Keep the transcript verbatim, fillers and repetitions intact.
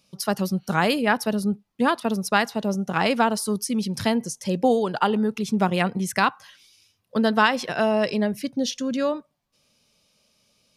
zweitausenddrei, ja, zweitausend, ja, zweitausendzwei, zweitausenddrei war das so ziemlich im Trend, das Taebo und alle möglichen Varianten, die es gab. Und dann war ich äh, in einem Fitnessstudio